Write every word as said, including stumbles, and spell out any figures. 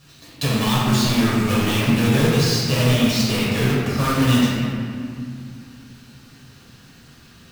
democracy or voting. No, they're the steady state. They're the permanent